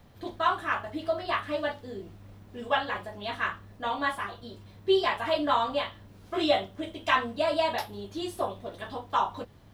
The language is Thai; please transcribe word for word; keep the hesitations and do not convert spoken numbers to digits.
ถูกต้องค่ะแต่พี่ก็ไม่อยากให้วันอื่นหรือวันหลังจากนี้ค่ะน้องมาสายอีกพี่อยากจะให้น้องเนี่ยเปลี่ยนพฤติกรรมแย่ๆแบบนี้ที่ส่งผลกระทบต่อคน